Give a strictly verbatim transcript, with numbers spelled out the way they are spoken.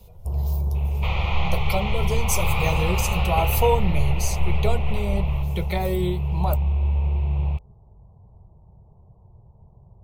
The convergence of gadgets into our phone means we don't need to carry much.